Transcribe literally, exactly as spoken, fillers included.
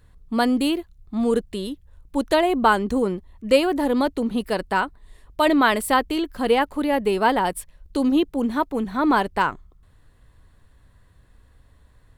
मंदिर, मूर्ती, पुतळे बांधून देवधर्म तुम्ही करता, पण माणसातील खऱ्याखुऱ्या देवालाच तुम्ही पुन्हा पुन्हा मारता.